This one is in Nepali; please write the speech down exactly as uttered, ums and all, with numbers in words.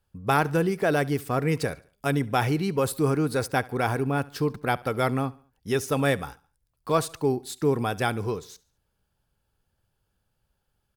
बार्दलीका लागि फर्निचर अनि बाहिरी वस्तुहरू जस्ता कुराहरूमा छुट प्राप्त गर्न यस समयमा कस्टको स्टोरमा जानुहोस्।